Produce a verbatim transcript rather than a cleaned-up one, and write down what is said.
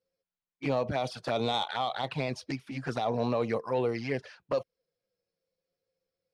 you know, Pastor Todd, and I, I, I can't speak for you because I don't know your earlier years, but